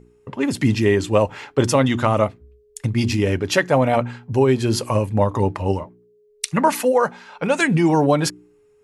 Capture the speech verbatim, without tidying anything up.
I believe it's B G A as well, but it's on Yucata and B G A. But check that one out, Voyages of Marco Polo. Number four, another newer one is